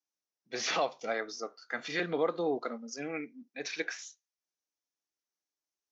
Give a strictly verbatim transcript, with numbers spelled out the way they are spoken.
بالظبط، ايوه بالظبط. كان في فيلم برضه كانوا منزلينه نتفليكس.